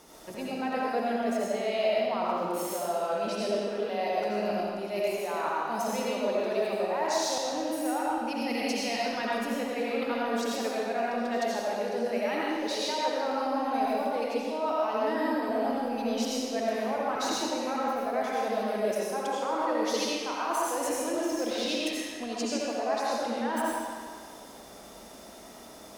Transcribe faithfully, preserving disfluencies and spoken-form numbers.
Din păcate, guvernul P S D nu a vrut să miște lucrurile în direcția construirii ocolitorii Făgăraș, însă, din fericire, în mai puțin de trei luni am reușit să recuperăm tot ceea ce s-a pierdut în trei ani și iată că în urmă efort de echipă al meu, împreună cu miniștrii Guvernului Orban și cu primarul Făgărașului, domnul Iuliu Saciu, am reușit ca astăzi, în sfârșit, municipiul Făgăraș să primească